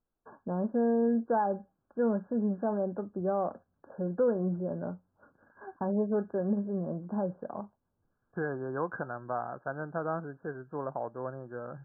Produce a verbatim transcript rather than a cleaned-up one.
男生在这种事情上面都比较迟钝一些呢，还是说真的是年纪太小？对，也有可能吧。反正他当时确实做了好多那个